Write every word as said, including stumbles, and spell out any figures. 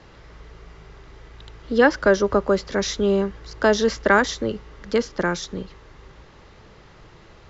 я скажу какой страшнее скажи страшный где страшный